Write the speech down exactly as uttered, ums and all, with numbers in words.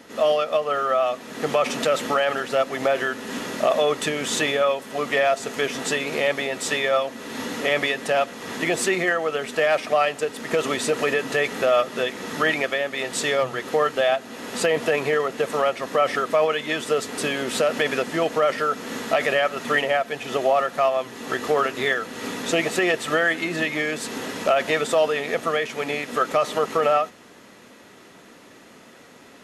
All other uh, combustion test parameters that we measured, uh, O two, C O, flue gas efficiency, ambient C O, ambient temp. You can see here where there's dashed lines, that's because we simply didn't take the, the reading of ambient C O and record that. Same thing here with differential pressure. If I would have used this to set maybe the fuel pressure, I could have the three and a half inches of water column recorded here. So you can see it's very easy to use. Uh, gave us all the information we need for a customer printout.